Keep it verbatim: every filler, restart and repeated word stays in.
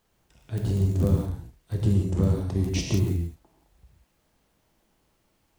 Один, два, один, два, три, четыре.